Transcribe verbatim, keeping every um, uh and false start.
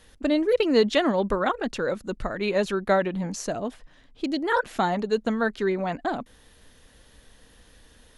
But in reading the general barometer of the party as regarded himself, he did not find that the mercury went up.